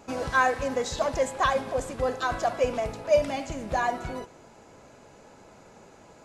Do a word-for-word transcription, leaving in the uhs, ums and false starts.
You are in the shortest time possible after payment. Payment is done through